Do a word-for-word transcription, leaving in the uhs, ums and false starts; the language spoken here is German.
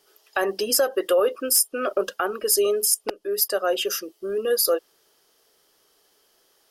An dieser bedeutendsten und angesehensten österreichischen Bühne soll